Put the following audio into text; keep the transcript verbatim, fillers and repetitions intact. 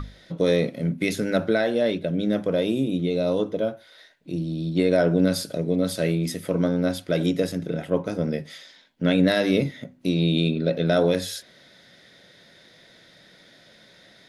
Puede, empieza en una playa y camina por ahí y llega a otra y llega a algunas, algunas ahí se forman unas playitas entre las rocas donde no hay nadie y la- el agua es